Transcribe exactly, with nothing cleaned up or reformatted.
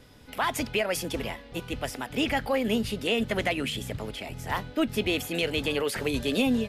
двадцать первого сентября. И ты посмотри, какой нынче день-то выдающийся получается, а? Тут тебе и Всемирный день русского единения,